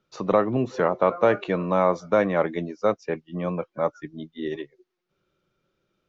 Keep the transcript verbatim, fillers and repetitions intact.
содрогнулся от атаки на здание Организации Объединенных Наций в Нигерии.